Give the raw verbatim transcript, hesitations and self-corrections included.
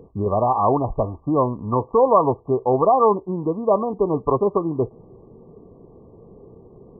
llevará a una sanción no solo a los que obraron indebidamente en el proceso de investigación,